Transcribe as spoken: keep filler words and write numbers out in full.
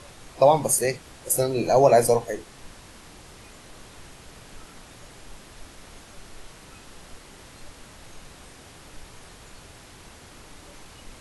طبعا، بس ايه، بس انا الاول عايز اروح ايه.